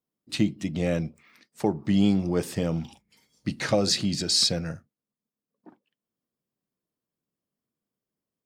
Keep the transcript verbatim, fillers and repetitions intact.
critiqued again for being with him because he's a sinner.